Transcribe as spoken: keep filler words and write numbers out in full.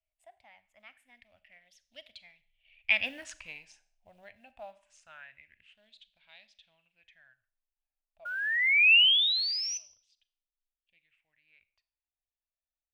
Sometimes an accidental occurs with a turn, and in this case, when written above the sign, it refers to the highest tone of the turn, but when written below, the lowest. Figure forty-eight.